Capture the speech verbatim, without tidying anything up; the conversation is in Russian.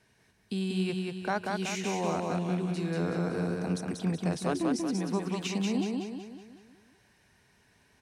И как, как еще люди там, с какими-то особенностями вовлечены